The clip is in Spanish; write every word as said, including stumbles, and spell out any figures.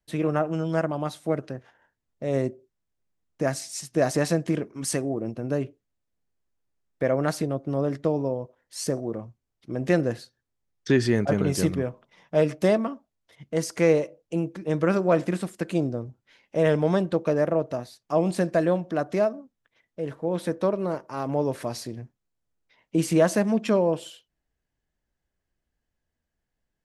conseguir una- un, un arma más fuerte, eh, te, hac- te hacía sentir seguro, ¿entendéis? Pero aún así no, no del todo seguro. ¿Me entiendes? Sí, sí, Al entiendo, entiendo. principio. El tema es que en, en Breath of the Wild Tears of the Kingdom, en el momento que derrotas a un centaleón plateado, el juego se torna a modo fácil. Y si haces muchos